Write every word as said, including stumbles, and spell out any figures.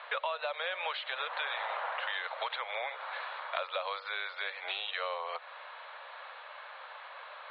یه آدمه مشکلات داریم توی خودمون از لحاظ ذهنی یا